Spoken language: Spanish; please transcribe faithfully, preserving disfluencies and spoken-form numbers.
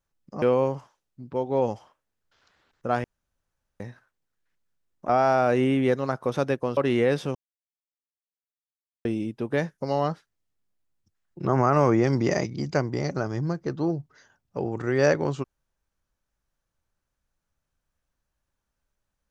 Yo un poco trágico. Estaba ahí viendo unas cosas de control y eso. ¿Y tú qué? ¿Cómo vas? No, mano, bien, bien, aquí también, la misma que tú, aburrida de consultar.